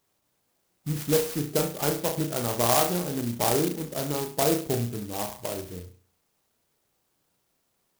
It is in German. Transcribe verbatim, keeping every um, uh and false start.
Dies lässt sich ganz einfach mit einer Waage, einem Ball und einer Ballpumpe nachweisen.